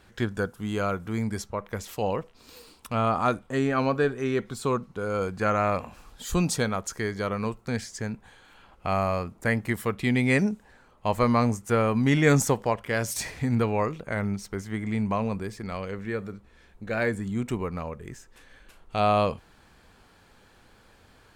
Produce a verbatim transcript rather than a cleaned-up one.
that we are doing this podcast for. আজ এই আমাদের এই এপিসোড যারা শুনছেন আজকে, যারা নতুন এসেছেন, thank you for tuning in of amongst the millions of podcasts in the world and specifically in Bangladesh. You know, every other guy is a YouTuber nowadays. Uh,